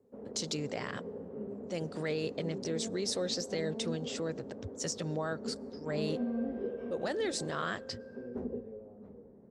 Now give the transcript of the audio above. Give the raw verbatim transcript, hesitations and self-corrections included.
to do that, then great. And if there's resources there to ensure that the system works, great. But when there's not,